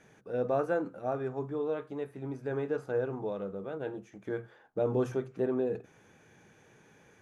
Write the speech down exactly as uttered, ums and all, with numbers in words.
Ee, Bazen abi hobi olarak yine film izlemeyi de sayarım bu arada ben. Hani çünkü ben boş vakitlerimi